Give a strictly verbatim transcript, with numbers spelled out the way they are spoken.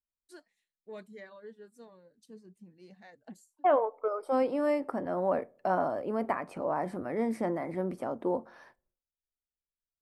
就是我天，我就觉得这种人确实挺厉害的。对，我比如说，因为可能我呃，因为打球啊什么认识的男生比较多，